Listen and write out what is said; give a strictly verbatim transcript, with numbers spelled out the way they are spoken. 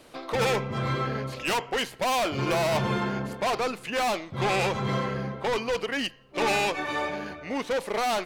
Schioppo in spalla, spada al fianco, collo dritto, muso franco.